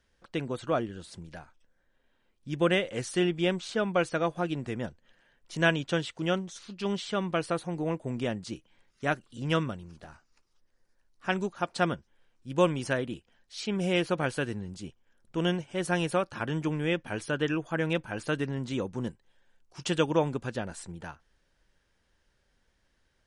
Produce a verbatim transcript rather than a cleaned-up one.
된 것으로 알려졌습니다. 이번에 에스엘비엠 시험 발사가 확인되면 지난 이천십구 년 수중 시험 발사 성공을 공개한 지 약 이 년 만입니다. 한국 합참은 이번 미사일이 심해에서 발사됐는지 또는 해상에서 다른 종류의 발사대를 활용해 발사됐는지 여부는 구체적으로 언급하지 않았습니다.